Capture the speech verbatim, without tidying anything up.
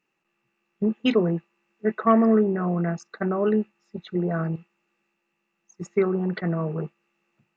In Italy, they're commonly known as cannoli siciliani, Sicilian cannoli.